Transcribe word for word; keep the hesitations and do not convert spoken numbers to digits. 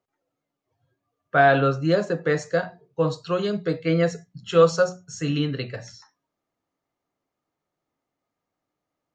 Para los días de pesca, construyen pequeñas chozas cilíndricas.